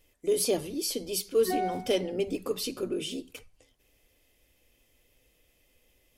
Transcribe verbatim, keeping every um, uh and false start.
Le service dispose d'une antenne médico-psychologique.